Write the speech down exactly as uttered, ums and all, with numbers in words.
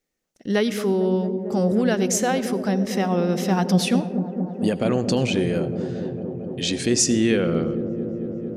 Là, il faut, quand on roule avec ça, il faut quand même faire, euh, faire attention. Il n'y a pas longtemps, j'ai, euh, j'ai fait essayer... Euh